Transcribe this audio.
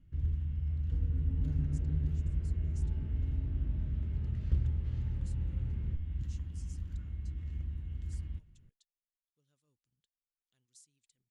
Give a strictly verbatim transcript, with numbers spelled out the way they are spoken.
will have opened and received him.